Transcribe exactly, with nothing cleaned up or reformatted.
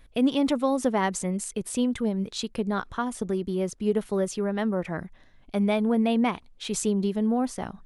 In the intervals of absence, it seemed to him that she could not possibly be as beautiful as he remembered her, and then when they met, she seemed even more so.